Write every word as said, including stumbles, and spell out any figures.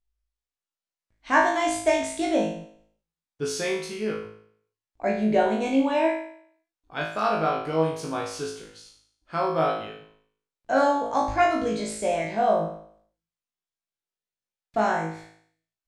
Have a nice Thanksgiving. The same to you. Are you going anywhere? I thought about going to my sister's. How about you? Oh, I'll probably just stay at home. five.